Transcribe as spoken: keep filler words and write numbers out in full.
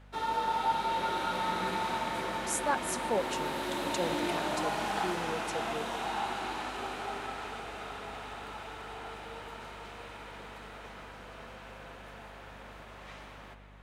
So that's a fortune, returned the captain, ruminatively.